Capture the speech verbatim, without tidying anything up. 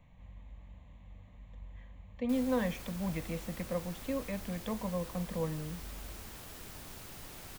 Ты не знаешь, что будет, если ты пропустил эту итоговую контрольную.